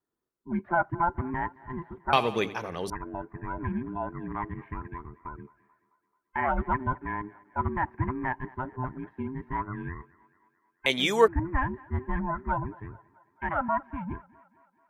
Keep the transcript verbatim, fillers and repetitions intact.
We talked about the Mets and probably, I don't know. And you were